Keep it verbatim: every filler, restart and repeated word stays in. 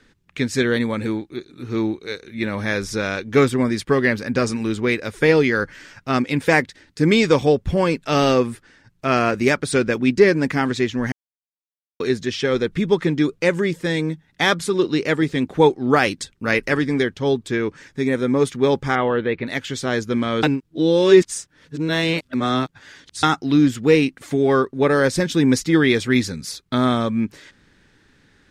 consider anyone who who uh, you know has uh, goes through one of these programs and doesn't lose weight a failure. Um, in fact, to me, the whole point of uh, the episode that we did and the conversation we're having is to show that people can do everything, absolutely everything, quote, right, right, everything they're told to. They can have the most willpower. They can exercise the most. And not lose weight for what are essentially mysterious reasons. Um,